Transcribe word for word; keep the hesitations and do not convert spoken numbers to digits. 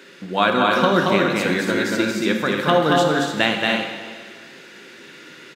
wider color gamut, so you're going to see different colors that